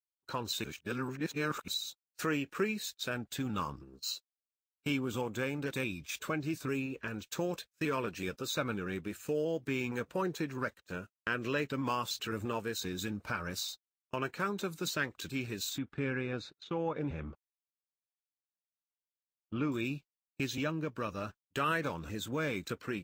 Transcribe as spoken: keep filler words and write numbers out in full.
Concierge de l'Église, three priests and two nuns. He was ordained at age twenty-three and taught theology at the seminary before being appointed rector, and later master of novices in Paris, on account of the sanctity his superiors saw in him. Louis, his younger brother, died on his way to preach